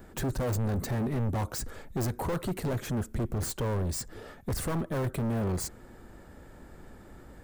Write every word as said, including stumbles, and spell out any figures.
two thousand ten inbox is a quirky collection of people's stories. It's from Erica Mills.